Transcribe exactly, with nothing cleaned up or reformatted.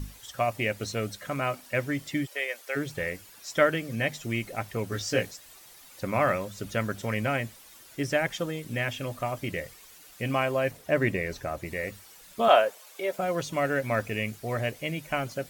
Coffee episodes come out every Tuesday and Thursday, starting next week, October sixth. Tomorrow, September twenty-ninth, is actually National Coffee Day. In my life, every day is Coffee Day. But if I were smarter at marketing or had any concept